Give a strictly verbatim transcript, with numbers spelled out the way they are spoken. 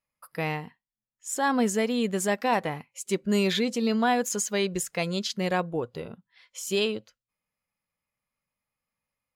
легкая. С самой зари и до заката степные жители маются своей бесконечной работою. Сеют,